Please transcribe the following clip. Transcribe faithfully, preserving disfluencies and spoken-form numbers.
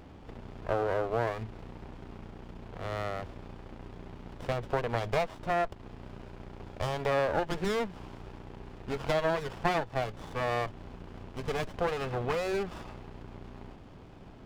L R one. Uh, transporting my desktop. And uh, over here, you've got all your file types. Uh, you can export it as a WAV.